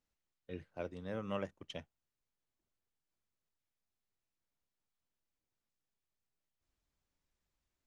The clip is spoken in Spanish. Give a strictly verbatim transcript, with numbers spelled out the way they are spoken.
El jardinero no la escuché.